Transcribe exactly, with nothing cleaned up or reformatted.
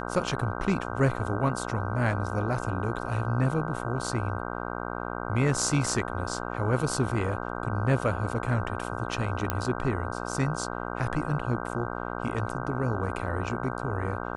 Such a complete wreck of a once strong man as the latter looked I have never before seen. Mere seasickness, however severe, could never have accounted for the change in his appearance, since, happy and hopeful, he entered the railway carriage at Victoria